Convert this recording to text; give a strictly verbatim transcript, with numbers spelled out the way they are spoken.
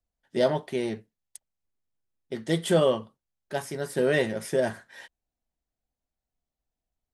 Digamos que el techo casi no se ve, o sea,